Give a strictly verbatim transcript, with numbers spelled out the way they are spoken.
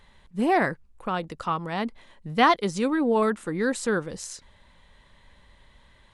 "There!" cried the comrade. "That is your reward for your service."